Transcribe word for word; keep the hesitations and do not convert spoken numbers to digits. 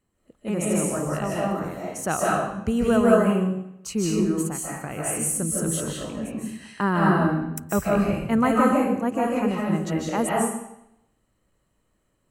It is so worth it. So, so be willing to sacrifice some social things. Um, okay. okay, and like I like I kind of mentioned, as